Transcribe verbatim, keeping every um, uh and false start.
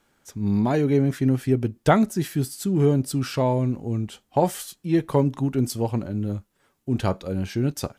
Mayo Gaming vier null vier bedankt sich fürs Zuhören, Zuschauen und hofft, ihr kommt gut ins Wochenende und habt eine schöne Zeit.